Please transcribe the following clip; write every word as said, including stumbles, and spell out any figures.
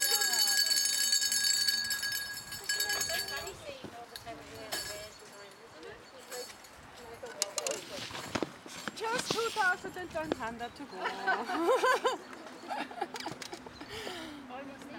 Just two thousand one hundred to go.